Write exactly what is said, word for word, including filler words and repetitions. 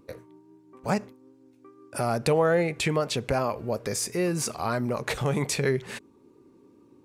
What? Uh, don't worry too much about what this is. I'm not going to.